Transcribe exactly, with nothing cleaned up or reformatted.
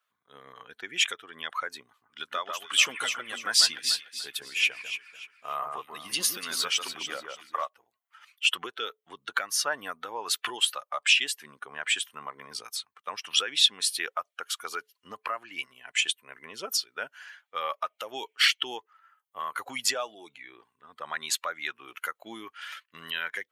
это вещь, которая необходима для того, чтобы... Причем как бы не относились к этим вещам. А, вот. Единственное, за что бы я ратовал, чтобы это вот до конца не отдавалось просто общественникам и общественным организациям. Потому что в зависимости от, так сказать, направления общественной организации, да, от того, что, какую идеологию, да, там они исповедуют, какую, как,